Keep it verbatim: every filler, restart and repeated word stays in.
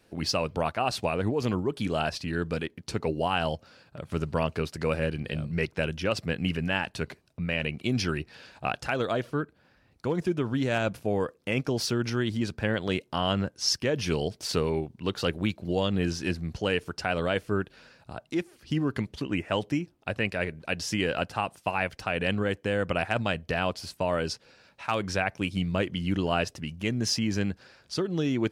we saw with Brock Osweiler, who wasn't a rookie last year, but it, it took a while uh, for the Broncos to go ahead and, and yeah. make that adjustment, and even that took a Manning injury. Uh, Tyler Eifert, going through the rehab for ankle surgery. He's apparently on schedule, so looks like week one is, is in play for Tyler Eifert. Uh, if he were completely healthy, I think I'd, I'd see a, a top five tight end right there, but I have my doubts as far as how exactly he might be utilized to begin the season. Certainly with